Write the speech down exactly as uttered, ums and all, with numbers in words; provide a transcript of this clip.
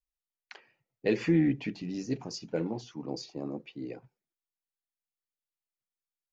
Elle fut utilisée principalement sous l'Ancien Empire.